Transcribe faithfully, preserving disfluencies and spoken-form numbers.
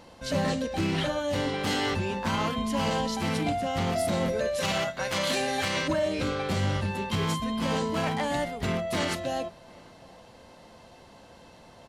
Check it behind, been out and touched the treetops over time. I can't wait to kiss the ground wherever we touch back.